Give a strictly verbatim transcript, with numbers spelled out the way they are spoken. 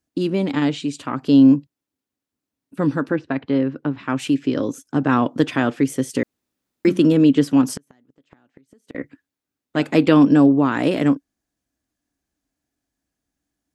even as she's talking from her perspective of how she feels about the child-free sister, everything in me just wants to side with the child-free sister. Like, I don't know why. I don't